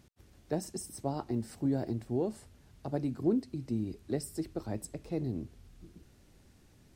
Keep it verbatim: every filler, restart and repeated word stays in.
Das ist zwar ein früher Entwurf, aber die Grundidee lässt sich bereits erkennen.